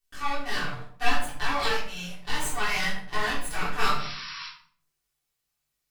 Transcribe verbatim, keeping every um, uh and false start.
Call now. That's L I V S Y N ads dot com.